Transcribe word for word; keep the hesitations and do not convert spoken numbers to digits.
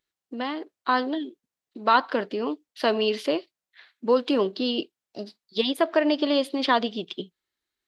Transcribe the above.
मैं आज ना बात करती हूँ समीर से, बोलती हूँ कि य यही सब करने के लिए इसने शादी की थी।